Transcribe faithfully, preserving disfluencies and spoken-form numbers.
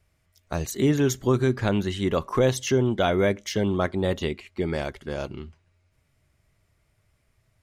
Als Eselsbrücke kann sich jedoch Question, Direction, Magnetic gemerkt werden.